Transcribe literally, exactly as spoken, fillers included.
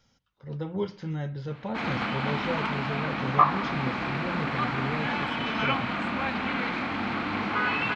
Продовольственная безопасность продолжает вызывать озабоченность в многих развивающихся странах.